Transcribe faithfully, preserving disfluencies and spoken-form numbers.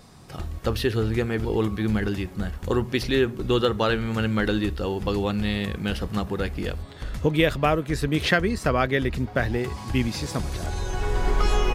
था, तब से सोचा कि मैं भी ओलंपिक में मेडल जीतना है। और पिछले दो हज़ार बारह में मैंने मेडल जीता, वो भगवान ने मेरा सपना पूरा किया। होगी अखबारों की समीक्षा भी सब आगे, लेकिन पहले बीबीसी समाचार।